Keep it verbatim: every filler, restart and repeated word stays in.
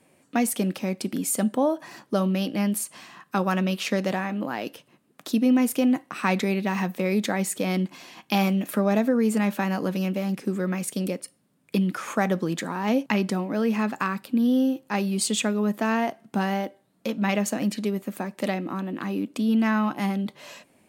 my skincare to be simple, low maintenance. I want to make sure that I'm like keeping my skin hydrated. I have very dry skin, and for whatever reason, I find that living in Vancouver, my skin gets incredibly dry. I don't really have acne. I used to struggle with that, but it might have something to do with the fact that I'm on an I U D now, and